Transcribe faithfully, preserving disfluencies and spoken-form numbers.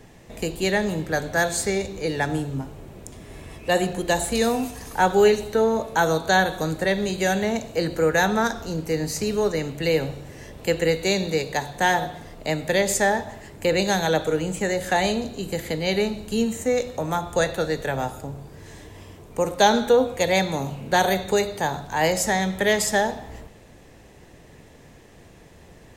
que quieran implantarse en la misma. La Diputación ha vuelto a dotar con tres millones el programa intensivo de empleo, que pretende captar empresas que vengan a la provincia de Jaén y que generen quince o más puestos de trabajo. Por tanto, queremos dar respuesta a esas empresas